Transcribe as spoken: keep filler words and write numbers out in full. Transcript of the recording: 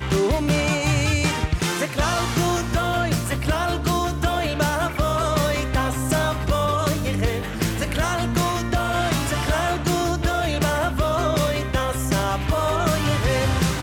תמיד זה כלל גדול, זה כלל גדול מאבוי תסבוי יחד זה כלל גדול, זה כלל גדול מאבוי תסבוי יחד